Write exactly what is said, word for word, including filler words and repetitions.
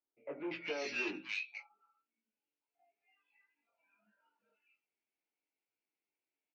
every third week.